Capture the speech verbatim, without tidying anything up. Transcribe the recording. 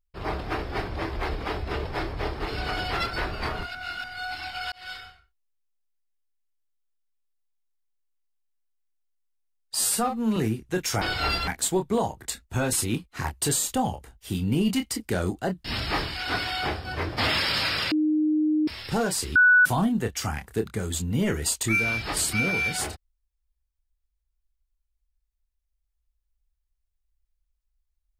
Suddenly, the tracks were blocked. Percy had to stop. He needed to go a... Percy, find the track that goes nearest to the smallest.